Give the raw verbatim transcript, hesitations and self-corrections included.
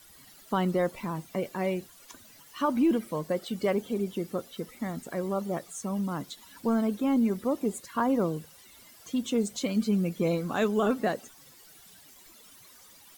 find their path. I, I, how beautiful that you dedicated your book to your parents. I love that so much. Well, and again, your book is titled Teachers Changing the Game. I love that.